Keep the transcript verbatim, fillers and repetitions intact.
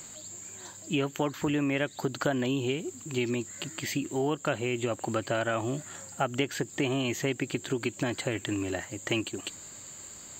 यह पोर्टफोलियो मेरा खुद का नहीं है, ये मैं किसी और का है जो आपको बता रहा हूँ। आप देख सकते हैं एस आई पी के थ्रू कितना अच्छा रिटर्न मिला है। Thank you.